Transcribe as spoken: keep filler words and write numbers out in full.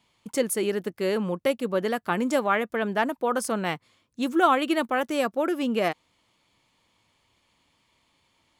மேய்ச்சல் செய்றதுக்கு முட்டைக்கு பதிலா கனிஞ்ச வாழைப்பழம் தான போட சொன்னேன், இவ்ளோ அழுகின பழத்தையா போடுவீங்க?